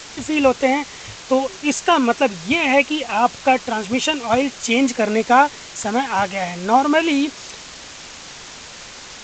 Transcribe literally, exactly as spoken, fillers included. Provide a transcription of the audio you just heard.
Feel होते हैं, तो इसका मतलब ये है कि आपका ट्रांसमिशन ऑयल चेंज करने का समय आ गया है। नॉर्मली